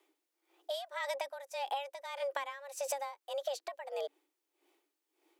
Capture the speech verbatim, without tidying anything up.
ഈ ഭാഗത്തെക്കുറിച്ച് എഴുത്തുകാരൻ പരാമർശിച്ചത് എനിക്ക് ഇഷ്ടപ്പെടുന്നില്ല.